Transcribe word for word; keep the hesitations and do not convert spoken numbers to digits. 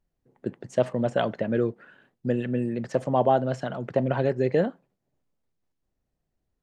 بت بتسافروا مثلًا أو بتعملوا من ال من اللي بتسافروا مع بعض مثلًا أو بتعملوا حاجات زي كده؟